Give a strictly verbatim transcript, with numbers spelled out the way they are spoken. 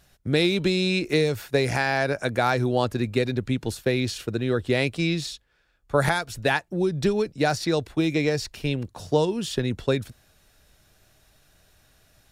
Maybe if they had a guy who wanted to get into people's face for the New York Yankees, perhaps that would do it. Yasiel Puig, I guess, came close, and he played for